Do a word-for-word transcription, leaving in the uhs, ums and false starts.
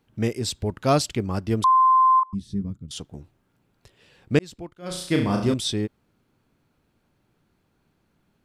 मैं इस पॉडकास्ट के माध्यम से सेवा कर सकूं। मैं इस पॉडकास्ट के माध्यम से